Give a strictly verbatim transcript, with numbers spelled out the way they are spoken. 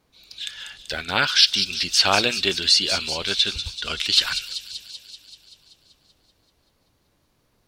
Danach stiegen die Zahlen der durch sie Ermordeten deutlich an.